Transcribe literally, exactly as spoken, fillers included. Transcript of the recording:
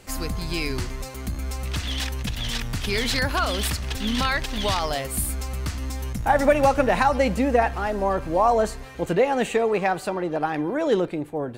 with you. Here's your host, Mark Wallace. Hi everybody, welcome to How'd They Do That? I'm Mark Wallace. Well, today on the show we have somebody that I'm really looking forward to